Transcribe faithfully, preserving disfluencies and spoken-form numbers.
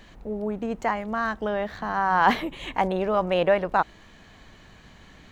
อุ๊ย ดีใจมากเลยค่ะ อันนี้รวมเมย์ด้วยหรือเปล่า?